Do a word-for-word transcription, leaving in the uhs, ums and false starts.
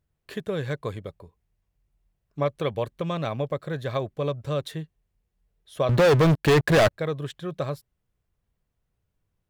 ଦୁଃଖିତ ଏହା କହିବାକୁ, ମାତ୍ର ବର୍ତ୍ତମାନ ଆମ ପାଖରେ ଯାହା ଉପଲବ୍ଧ ଅଛି, ସ୍ୱାଦ ଏବଂ କେକ୍‌ରେ ଆକାର ଦୃଷ୍ଟିରୁ ତାହା